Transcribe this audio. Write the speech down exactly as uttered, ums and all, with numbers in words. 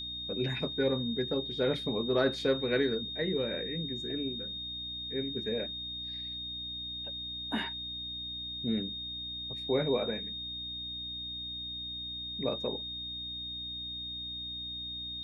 فلاحة بتهرب من بيتها وتشتغل في مزرعة شاب غريب. أيوه انجز، إيه ال... إيه البتاع. مم. أفواه وأرانب. لا طبعا.